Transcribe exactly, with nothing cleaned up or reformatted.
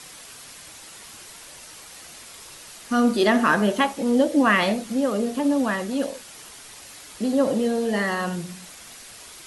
Không, chị đang hỏi về khách nước ngoài ấy. Ví dụ như khách nước ngoài, ví dụ ví dụ như là